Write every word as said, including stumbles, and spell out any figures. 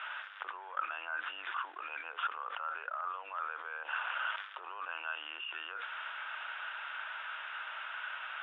သူတို့နိုင်ငံကြီးတစ်ခုအနေနဲ့ဆိုတော့ဒါတွေအားလုံးကလည်းပဲသူတို့နိုင်ငံရေးရှေ့ရ